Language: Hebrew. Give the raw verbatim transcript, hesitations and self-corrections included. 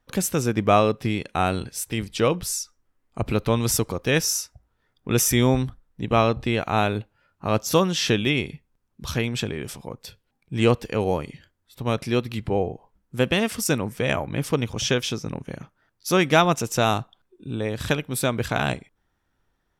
בפודקאסט הזה דיברתי על סטיב ג'ובס, אפלטון וסוקרטס, ולסיום דיברתי על הרצון שלי, בחיים שלי לפחות, להיות הרואי. זאת אומרת, להיות גיבור. ומאיפה זה נובע, או מאיפה אני חושב שזה נובע. זוהי גם הצצה לחלק מסוים בחיי.